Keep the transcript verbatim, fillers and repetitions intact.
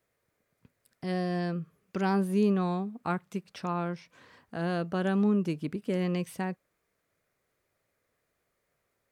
e, Branzino, Arctic Char, e, Barramundi gibi geleneksel